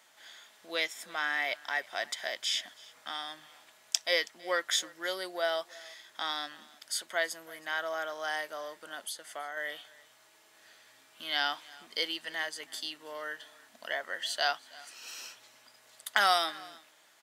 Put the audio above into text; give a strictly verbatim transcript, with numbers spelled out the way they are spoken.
with my iPod Touch. Um, it works really well. Um, surprisingly, not a lot of lag. I'll open up Safari. You know, it even has a keyboard, whatever. So, um,